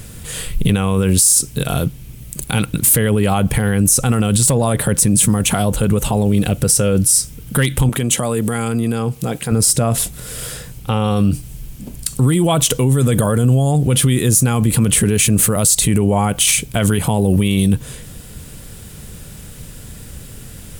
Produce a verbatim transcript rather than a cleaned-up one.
You know, there's uh, Fairly Odd Parents. I don't know, just a lot of cartoons from our childhood with Halloween episodes. Great Pumpkin, Charlie Brown, you know, that kind of stuff. Um, rewatched Over the Garden Wall, which we is now become a tradition for us two to watch every Halloween.